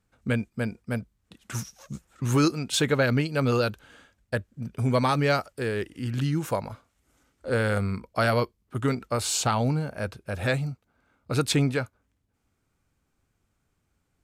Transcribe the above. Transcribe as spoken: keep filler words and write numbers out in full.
Men, men, men du, du ved sikkert, hvad jeg mener med, at, at hun var meget mere øh, i live for mig. Øhm, og jeg var begyndt at savne at, at have hende. Og så tænkte jeg,